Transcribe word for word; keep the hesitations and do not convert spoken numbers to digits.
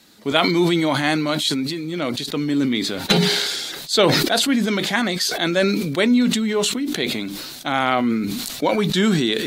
without moving your hand much, and you know, just a millimeter. So that's really the mechanics. And then when you do your sweep picking, um, what we do here